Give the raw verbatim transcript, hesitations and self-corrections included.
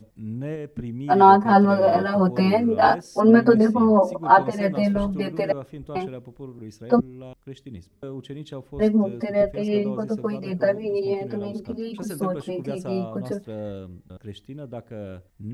ne primi अनाथ हाल वगैरह होते हैं, उनमें तो देखो आते रहते हैं लोग, देते रहते हैं, तो ucenicii au fost घूमते रहते हैं, इनको तो कोई देता भी नहीं है, तो मैं इनके लिए कुछ सोच रही थी कि कुछ creștină dacă